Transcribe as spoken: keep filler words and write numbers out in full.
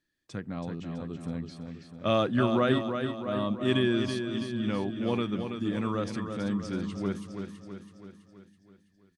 technology and other things. Uh, you're right. Uh, right, right um, right. It is, it is, you know, one of the, the interesting things is with, with, with, with